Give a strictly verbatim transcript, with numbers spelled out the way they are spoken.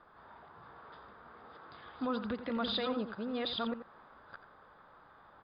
Может быть, ты мошенник? Конечно.